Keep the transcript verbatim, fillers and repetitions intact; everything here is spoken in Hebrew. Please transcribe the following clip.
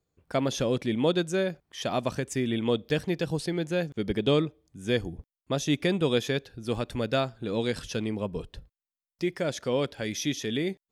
כמה שעות ללמוד את זה, שעה וחצי ללמוד טכנית איך עושים את זה, ובגדול, זהו. מה שהיא כן דורשת, זו התמדה לאורך שנים רבות. תיק ההשקעות האישי שלי